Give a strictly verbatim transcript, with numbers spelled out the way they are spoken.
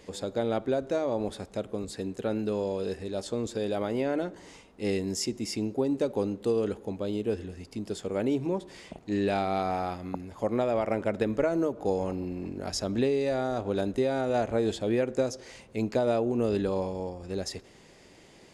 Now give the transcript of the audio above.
Pues acá en La Plata vamos a estar concentrando desde las once de la mañana en siete y cincuenta con todos los compañeros de los distintos organismos. La jornada va a arrancar temprano con asambleas, volanteadas, radios abiertas en cada uno de los de las